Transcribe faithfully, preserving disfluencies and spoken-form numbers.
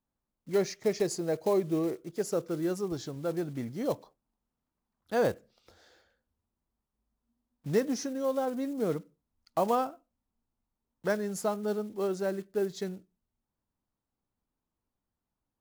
Göş köşesine koyduğu iki satır yazı dışında bir bilgi yok. Evet. Ne düşünüyorlar bilmiyorum. Ama ben insanların bu özellikler için